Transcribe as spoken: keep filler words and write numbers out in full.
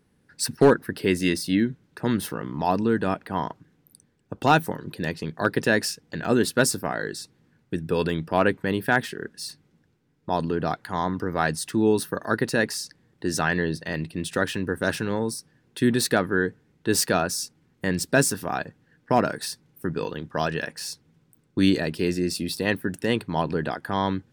Support for K Z S U comes from Modeler dot com, a platform connecting architects and other specifiers with building product manufacturers. Modeler dot com provides tools for architects, designers, and construction professionals to discover, discuss, and specify products for building projects. We at K Z S U Stanford thank Modeler dot com